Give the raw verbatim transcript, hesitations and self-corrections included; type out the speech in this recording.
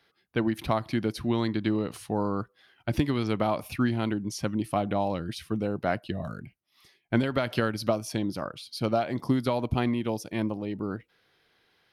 that we've talked to that's willing to do it for, I think it was about three hundred seventy-five dollars for their backyard. And their backyard is about the same as ours. So that includes all the pine needles and the labor.